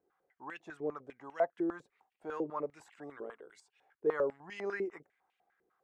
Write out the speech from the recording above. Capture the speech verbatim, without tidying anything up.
Rich is one of the directors, Phil one of the screenwriters. They are really